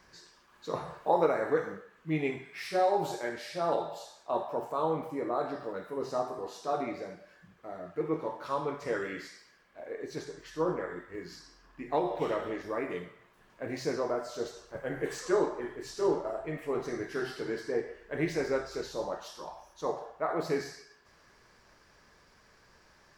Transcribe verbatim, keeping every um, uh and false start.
So all that I have written, meaning shelves and shelves of profound theological and philosophical studies and uh, biblical commentaries, uh, it's just extraordinary, his the output of his writing. And he says, oh, that's just, and it's still it's still uh, influencing the church to this day. And he says that's just so much straw. So that was his